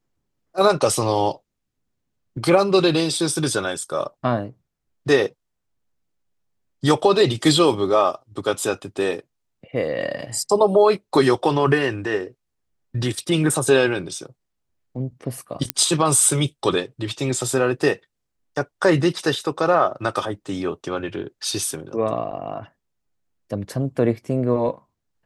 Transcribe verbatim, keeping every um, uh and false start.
あ、なんかその、グラウンドで練習するじゃないですか。はい。で、横で陸上部が部活やってて、へえ、そのもう一個横のレーンでリフティングさせられるんですよ。本当っすか？一番隅っこでリフティングさせられて、ひゃっかいできた人から中入っていいよって言われるシステムだうった。わー。でもちゃんとリフティングを